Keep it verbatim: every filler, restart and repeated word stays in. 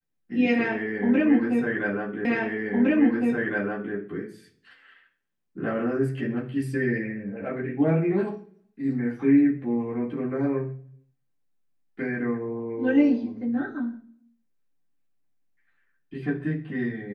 Y Y era fue hombre, muy mujer, desagradable, era fue hombre, muy mujer. desagradable, pues la verdad es que no quise averiguarlo y me fui por otro lado, pero No le dijiste nada. fíjate que